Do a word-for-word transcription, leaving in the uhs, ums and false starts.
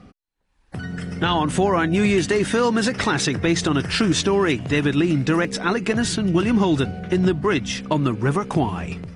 Now on four, our New Year's Day film is a classic based on a true story. David Lean directs Alec Guinness and William Holden in The Bridge on the River Kwai.